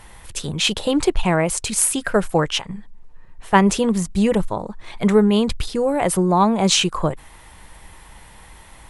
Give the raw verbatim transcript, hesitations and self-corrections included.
She came to Paris to seek her fortune. Fantine was beautiful and remained pure as long as she could.